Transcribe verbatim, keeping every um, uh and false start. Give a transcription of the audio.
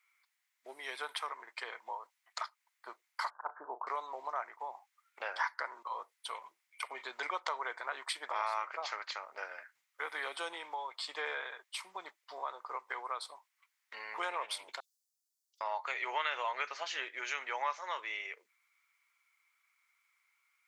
몸이 예전처럼 이렇게 뭐 딱 그 각 잡히고 그런 몸은 아니고 네. 약간 뭐 좀 조금 이제 늙었다고 그래야 되나 육십이 넘었으니까. 아, 그렇죠, 그렇죠. 네. 그래도 여전히 뭐 길에 충분히 부응하는 그런 배우라서 음... 후회는 없습니다. 어, 그 요번에도 안 그래도 사실 요즘 영화 산업이